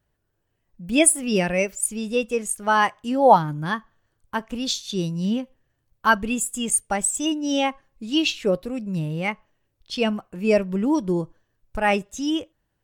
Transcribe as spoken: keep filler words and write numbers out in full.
Без веры в свидетельство Иоанна о крещении обрести спасение еще труднее, чем верблюду пройти